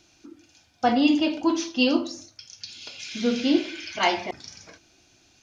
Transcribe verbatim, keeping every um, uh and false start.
पनीर के कुछ क्यूब्स जो कि फ्राई कर